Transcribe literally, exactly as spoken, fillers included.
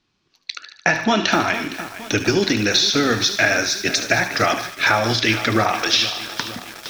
At one time, the building that serves as its backdrop housed a garage.